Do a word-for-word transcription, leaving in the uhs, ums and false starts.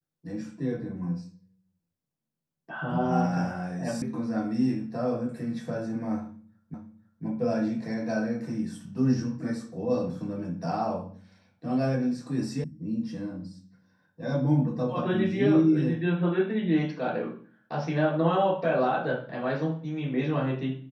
Nem chuteiro eu tenho mais. Ah, cara. É Mas com os amigos e tal, eu lembro que a gente fazia uma, uma peladinha que era a galera que estudou junto na escola, no fundamental. Então a galera eles se conhecia há vinte anos. Era bom botar o Pronto, papo hoje em em dia, hoje em dia dia. eu sou desse jeito, cara. Eu, assim, não não é uma pelada, é mais um time mesmo. A gente